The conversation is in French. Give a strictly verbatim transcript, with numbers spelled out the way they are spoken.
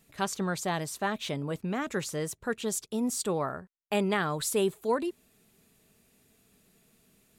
customer satisfaction with mattresses purchased in-store. And now save forty